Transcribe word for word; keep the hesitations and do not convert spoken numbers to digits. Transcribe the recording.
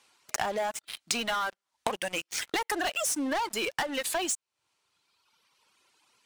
آلاف دينار أردني. لكن رئيس النادي الفيصل